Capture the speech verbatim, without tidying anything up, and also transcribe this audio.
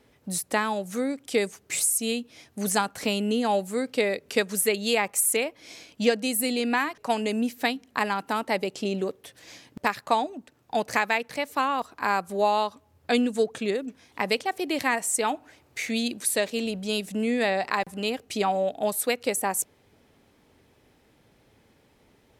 du temps. On veut que vous puissiez vous entraîner. On veut que, que vous ayez accès. Il y a des éléments qu'on a mis fin à l'entente avec les L U T. Par contre, on travaille très fort à avoir un nouveau club avec la Fédération, puis vous serez les bienvenus euh, à venir, puis on, on souhaite que ça se